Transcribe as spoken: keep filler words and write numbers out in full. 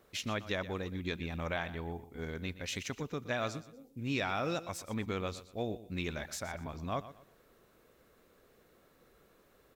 és nagyjából egy ugyanilyen arányú népességcsoportot, de az Niál, az, amiből az O'Neillek származnak,